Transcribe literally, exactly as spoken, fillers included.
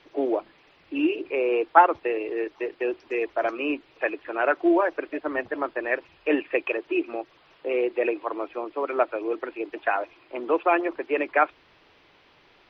Cuba. Y eh, parte de, de, de, de, para mí, seleccionar a Cuba es precisamente mantener el secretismo eh, de la información sobre la salud del presidente Chávez. En dos años que tiene Castro,